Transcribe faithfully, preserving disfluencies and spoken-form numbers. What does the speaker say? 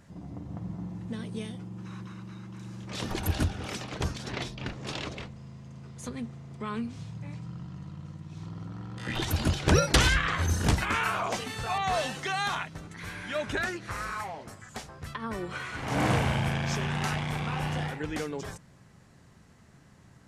Not yet. Something wrong? Ow! Oh, God! You okay? Ow. Ow. I really don't know what to